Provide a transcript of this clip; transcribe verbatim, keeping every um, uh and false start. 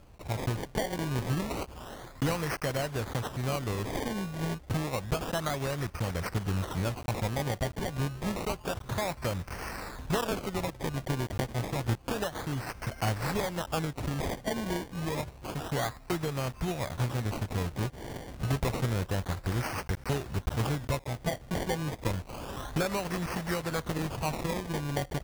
Et en escalade, s'inclinant le Shimizu pour Berkane Awen. Et puis en basket demi-finale, franchement, dans partir de dix-sept heures trente. Dans le reste de l'actualité, les trois concerts de Taylor Swift à Vienne, en Autriche, annulés hier, ce soir et demain pour raison de sécurité. Deux personnes ont été interpellées suspectées de projets d'attentats islamistes. La mort d'une figure de la télévision française,